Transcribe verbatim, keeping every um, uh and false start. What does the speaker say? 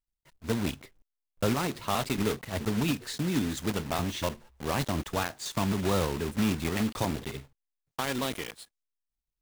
The Week. A light-hearted look at the week's news with a bunch of right-on twats from the world of media and comedy. I like it.